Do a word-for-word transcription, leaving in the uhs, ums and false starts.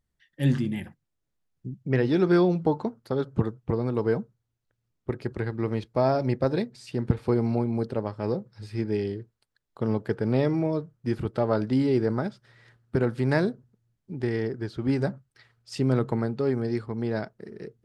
el dinero. Mira, yo lo veo un poco, ¿sabes por, por dónde lo veo? Porque, por ejemplo, mis pa- mi padre siempre fue muy, muy trabajador, así de con lo que tenemos, disfrutaba el día y demás, pero al final de, de su vida sí me lo comentó y me dijo, mira, eh,